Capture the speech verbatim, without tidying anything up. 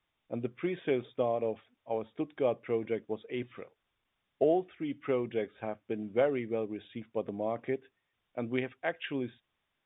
and the pre-sale start of our Stuttgart project was April. All three projects have been very well received by the market, and we have actually